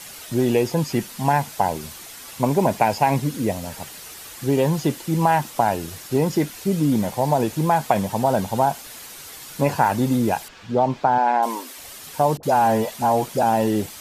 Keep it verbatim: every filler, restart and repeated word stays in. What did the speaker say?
relationship มากไปมันก็เหมือนตาช่างที่เอียงนะครับ relationship ที่มากไป relationship ที่ดีหมายความว่าอะไรที่มากไปหมายความว่าอะไรหมายความว่าในขาดีๆอ่ะยอมตามเข้าใจเอาใจ